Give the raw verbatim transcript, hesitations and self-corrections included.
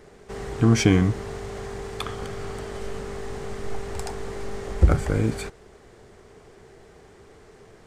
your machine, F eight.